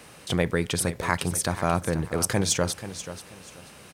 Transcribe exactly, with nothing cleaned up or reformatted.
to my break, just like packing stuff up, and it was kind of stressful.